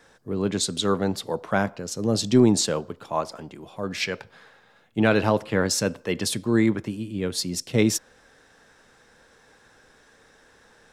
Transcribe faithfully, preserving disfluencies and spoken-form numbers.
religious observance or practice unless doing so would cause undue hardship. United Healthcare has said that they disagree with the E E O C's case.